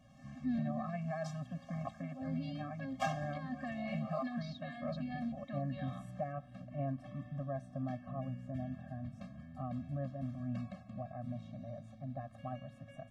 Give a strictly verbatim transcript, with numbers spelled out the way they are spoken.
Mm. You know, I had those experiences created for me, and now I get to come around and help create those for other people. And the staff and the rest of my colleagues and interns um, live and breathe what our mission is, and that's why we're successful.